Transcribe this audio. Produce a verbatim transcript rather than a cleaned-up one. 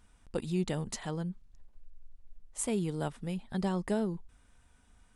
But you don't, Helen. Say you love me, and I'll go.